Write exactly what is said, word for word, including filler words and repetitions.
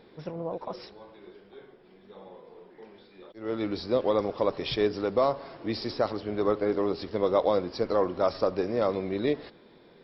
უზრუნველყოს. პირველი ივლისიდან ყველა მოქალაქე შეიძლება, ვისი სახლის მიმდებარე ტერიტორიაზე იქნება გაყვანილი ცენტრალური გასადენი, ანუ მილი.